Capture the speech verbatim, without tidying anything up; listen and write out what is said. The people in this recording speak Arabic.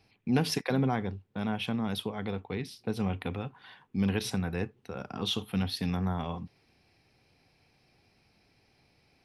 نفس الكلام العجل، أنا عشان أسوق عجلة كويس لازم أركبها من غير سندات، أثق في نفسي إن أنا